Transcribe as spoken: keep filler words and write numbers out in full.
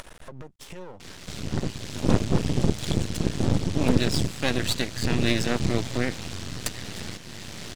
but kill. Let me just feather stick some of these up real quick.